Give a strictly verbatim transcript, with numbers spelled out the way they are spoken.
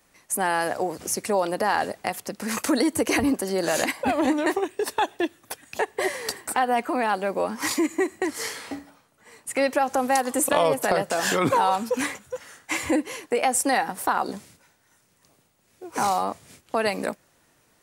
såna här oh, cykloner där efter politiker inte gillar det. Nej, men det var inte ja, det här kommer ju aldrig att gå. Ska vi prata om vädret i Sverige ja, istället då? Ja. Det är snöfall. Ja, och regndropp.